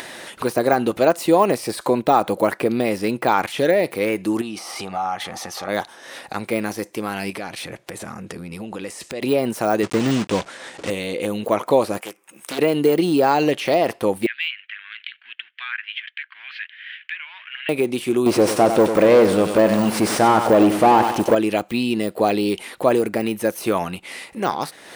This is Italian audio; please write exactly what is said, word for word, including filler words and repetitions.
questa grande operazione, si è scontato qualche mese in carcere, che è durissima, cioè nel senso, raga, anche una settimana di carcere è pesante, quindi comunque l'esperienza da detenuto è, è un qualcosa che ti rende real, certo, ovviamente nel momento in cui tu parli di certe cose, però non è che dici lui sia stato preso per non si sa quali fatti, quali rapine, quali, quali organizzazioni, no.